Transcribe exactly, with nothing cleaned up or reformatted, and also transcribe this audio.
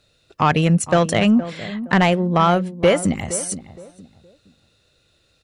audience building, audience building. And I love, I love business. business.